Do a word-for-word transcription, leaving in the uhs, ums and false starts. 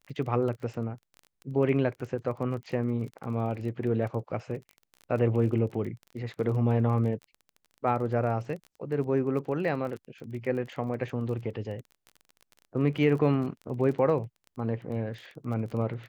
কিছু ভাল লাগতেছে না, বোরিং লাগতেছে তখন হচ্ছে আমি আমার যে প্রিয় লেখক আছে তাদের বইগুলো পড়ি। বিশেষ করে হুমায়ূন আহমেদ বা আরো যারা আছে ওদের বইগুলো পড়লে আমার স বিকেলের সময়টা সুন্দর কেটে যায়। তুমি কি এরকম বই পড়ো? মানে আ স মানে তোমার